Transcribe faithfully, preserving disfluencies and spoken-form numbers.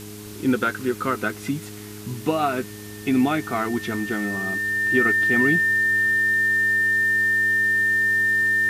in the back of your car, back seats. But in my car, which I'm driving a Toyota Camry,